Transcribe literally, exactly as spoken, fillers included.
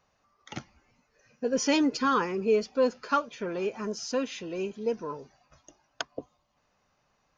At the same time, he is both culturally and socially liberal.